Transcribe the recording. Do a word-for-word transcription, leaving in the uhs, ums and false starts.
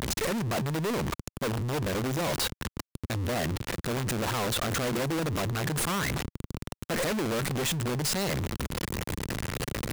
every button in the room, but no better results. And then, going through the house, I tried every other button I could find. But everywhere conditions were the same.